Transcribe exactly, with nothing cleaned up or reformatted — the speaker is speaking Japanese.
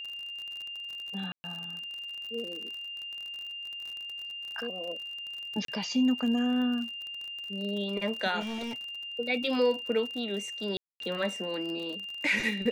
ああ。うん。そう。難しいのかな。ねえ、なんか、ね。誰でもプロフィール好きに書けますもんね。